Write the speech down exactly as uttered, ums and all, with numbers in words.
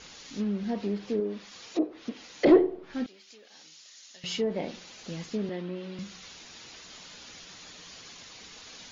Mm, how do you still how do you still um, assure that they are still learning?